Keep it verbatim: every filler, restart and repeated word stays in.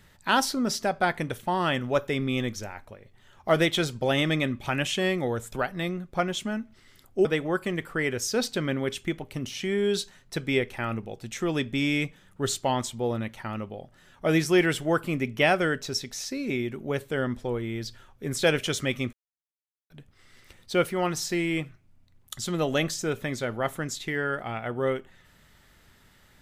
Ask them to step back and define what they mean exactly. Are they just blaming and punishing or threatening punishment? Or are they working to create a system in which people can choose to be accountable, to truly be responsible and accountable? Are these leaders working together to succeed with their employees instead of just making good? So if you want to see some of the links to the things I've referenced here, uh, I wrote